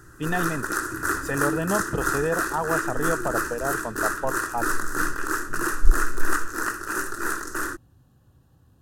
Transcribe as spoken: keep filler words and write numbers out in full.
Finalmente, se le ordenó proceder aguas arriba para operar contra Port Hudson.